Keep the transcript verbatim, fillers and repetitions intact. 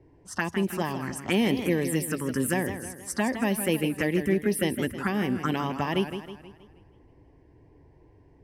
Stopping flowers and irresistible desserts. Start by saving thirty-three percent with Prime on all body